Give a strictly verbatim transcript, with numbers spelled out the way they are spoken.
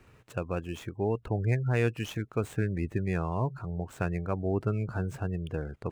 잡아주시고 동행하여 주실 것을 믿으며 강 목사님과 모든 간사님들 또